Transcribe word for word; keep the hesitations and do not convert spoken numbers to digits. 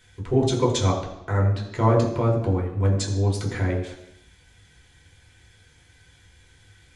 The porter got up and, guided by the boy, went towards the cave.